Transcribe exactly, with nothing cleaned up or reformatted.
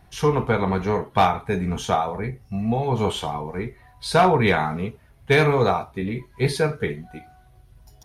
Sono per la maggior parte dinosauri, mosasauri, sauriani, pterodattili e serpenti.